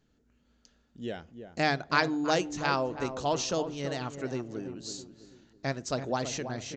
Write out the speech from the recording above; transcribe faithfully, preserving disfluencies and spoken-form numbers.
Yeah, yeah. And I liked how they call Shelby in after they lose. And it's like, why shouldn't I sh-